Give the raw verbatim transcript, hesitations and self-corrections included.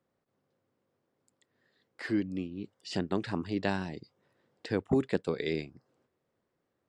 คืนนี้ฉันต้องทำให้ได้ เธอพูดกับตัวเอง